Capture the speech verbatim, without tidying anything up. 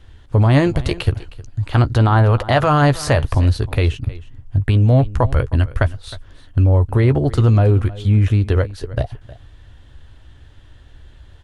For my own particular, I cannot deny that whatever I have said upon this occasion had been more proper in a preface, and more agreeable to the mode which usually directs it there.